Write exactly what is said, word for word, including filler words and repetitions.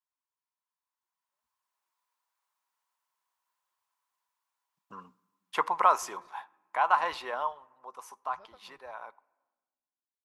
Hum. Tipo o Brasil, cada região muda sotaque, Exatamente. gíria